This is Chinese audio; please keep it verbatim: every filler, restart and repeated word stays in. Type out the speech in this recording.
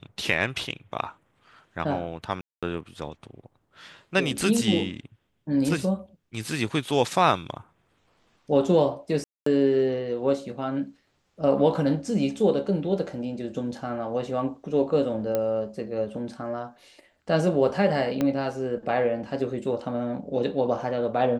甜品吧，然嗯，后他们的就比较多。那你对，自英国，己嗯，您自己说。你自己会做饭吗？我做就是我喜欢，呃，我可能自己做的更多的肯定就是中餐了。我喜欢做各种的这个中餐啦，但是我太太因为她是白人，她就会做他们，我就我把她叫做白人